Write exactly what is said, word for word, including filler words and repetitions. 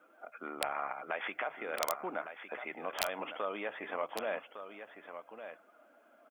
la, la eficacia de la vacuna. Es decir, no sabemos todavía si esa vacuna es